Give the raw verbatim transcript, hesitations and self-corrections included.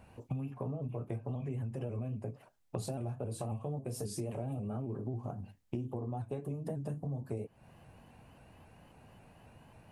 muy común porque es como dije anteriormente, o sea, las personas como que se cierran en una burbuja y por más que tú intentes como que